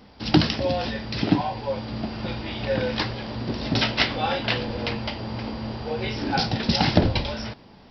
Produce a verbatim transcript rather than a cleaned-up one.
project artwork could be uh, divided for this app.